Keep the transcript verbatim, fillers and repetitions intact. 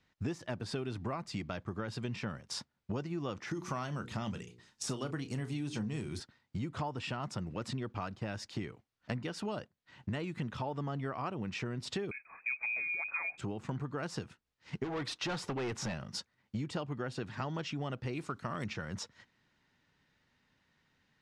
This episode is brought to you by Progressive Insurance. Whether you love true crime or comedy, celebrity interviews or news, you call the shots on what's in your podcast queue. And guess what? Now you can call them on your auto insurance too. Tool from Progressive. It works just the way it sounds. You tell Progressive how much you want to pay for car insurance,